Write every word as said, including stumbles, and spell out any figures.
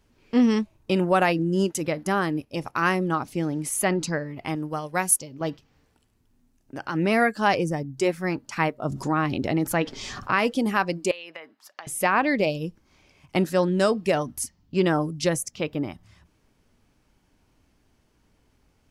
mm-hmm. in what I need to get done if I'm not feeling centered and well rested. Like, America is a different type of grind. And it's like, I can have a day that's a Saturday and feel no guilt, you know, just kicking it.